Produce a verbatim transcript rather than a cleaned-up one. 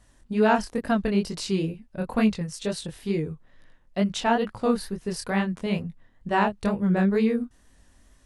You asked the company to tea, acquaintance just a few, and chatted close with this grand thing, that don't remember you?